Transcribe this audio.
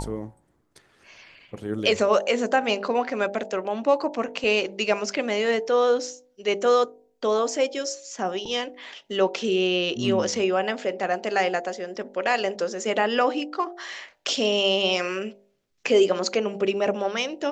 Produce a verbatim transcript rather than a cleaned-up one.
Eso, horrible. Eso, eso también como que me perturba un poco porque digamos que en medio de todos, de todo, todos ellos sabían lo que iba- se Mm, iban a enfrentar ante la dilatación temporal. Entonces era lógico que, que digamos que en un primer momento